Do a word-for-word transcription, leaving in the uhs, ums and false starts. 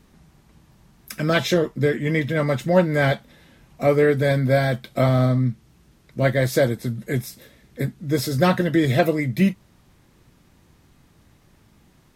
I'm not sure that you need to know much more than that, other than that, um, like I said, it's a, it's it, this is not going to be heavily deep.